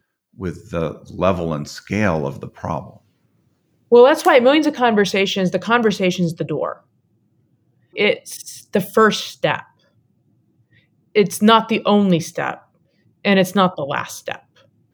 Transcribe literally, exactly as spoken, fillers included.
with the level and scale of the problem. Well, that's why Millions of Conversations, the conversation is the door. It's the first step. It's not the only step, and it's not the last step.